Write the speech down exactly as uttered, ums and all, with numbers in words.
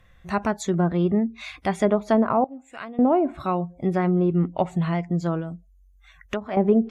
Papa zu überreden, dass er doch seine Augen für eine neue Frau in seinem Leben offen halten solle. Doch er winkt